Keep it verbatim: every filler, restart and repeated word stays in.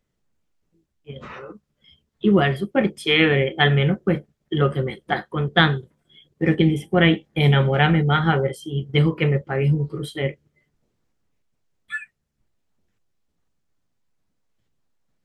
Entiendo. Igual, súper chévere, al menos pues lo que me estás contando. Pero quien dice por ahí, enamórame más a ver si dejo que me pagues un crucero.